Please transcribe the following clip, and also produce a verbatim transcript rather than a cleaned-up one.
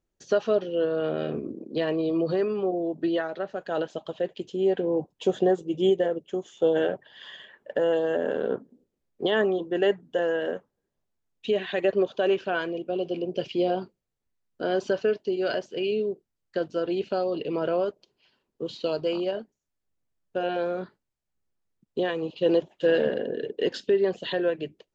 السفر آه، يعني مهم وبيعرفك على ثقافات كتير، وبتشوف ناس جديدة، بتشوف آه، آه، يعني بلاد آه، فيها حاجات مختلفة عن البلد اللي انت فيها. آه، سافرت يو اس اي وكانت ظريفة، والإمارات والسعودية. ف يعني كانت اكسبيرينس حلوة جدا.